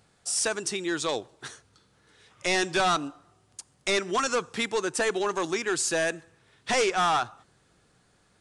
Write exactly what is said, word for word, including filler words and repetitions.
seventeen years old. And um, and one of the people at the table, one of our leaders said, hey, uh,